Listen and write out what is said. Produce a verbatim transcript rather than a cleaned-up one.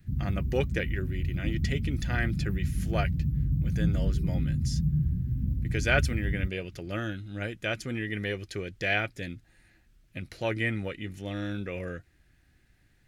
on the book that you're reading? Are you taking time to reflect within those moments? Because that's when you're going to be able to learn, right? That's when you're going to be able to adapt and and plug in what you've learned, or